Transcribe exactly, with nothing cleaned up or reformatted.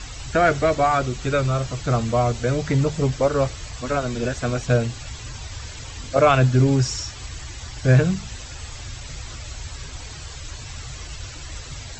نستوعب بقى بعض وكده ونعرف اكتر عن بعض. بقى ممكن نخرج بره بره عن المدرسة مثلا، بره عن الدروس، فاهم؟